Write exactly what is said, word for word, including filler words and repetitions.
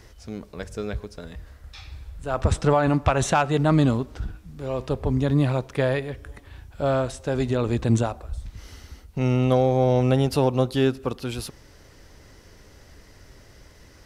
Jsem lehce znechucený. Zápas trval jenom padesát jedna minut, bylo to poměrně hladké. Jak uh, jste viděl vy ten zápas? No, není co hodnotit, protože